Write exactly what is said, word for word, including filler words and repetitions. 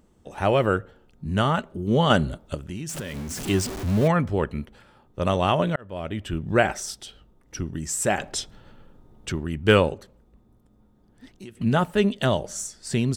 However, not one of these things is more important than allowing our body to rest, to reset, to rebuild. If nothing else seems